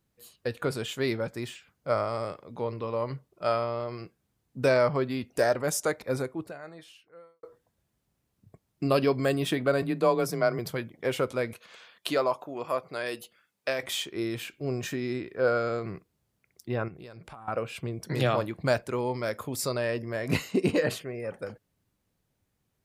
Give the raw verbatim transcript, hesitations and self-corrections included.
egy közös vévet is, uh, gondolom. Um, de hogy így terveztek ezek után is uh, nagyobb mennyiségben együtt dolgozni, mármint hogy esetleg kialakulhatna egy X és Uncsi uh, ilyen, ilyen páros, mint, mint ja. mondjuk Metro, meg huszonegy, meg ilyesmi, érted?